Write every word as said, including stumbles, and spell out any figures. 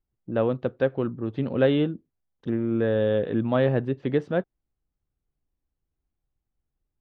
لو انت بتاكل بروتين قليل، ال- المية هتزيد في جسمك.